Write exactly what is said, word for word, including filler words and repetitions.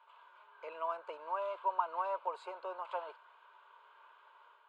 El noventa y nueve coma nueve por ciento de nuestra energía